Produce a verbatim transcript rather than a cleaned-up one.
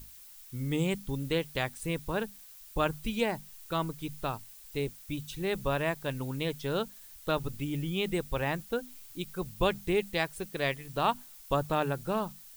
में तुं'दे टैक्सें पर परतियै कम्म कीता ते पिछले ब'रै कनूनें च तब्दीलियें दे परैंत्त इक बड्डे टैक्स क्रैडिट दा पता लग्गा।